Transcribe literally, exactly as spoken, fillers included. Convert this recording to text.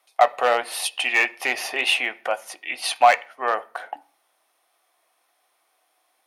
approach to this issue, but it might work.